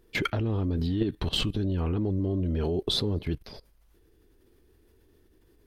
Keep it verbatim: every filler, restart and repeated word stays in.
Monsieur Alain Ramadier, pour soutenir l'amendement numéro cent vingt-huit.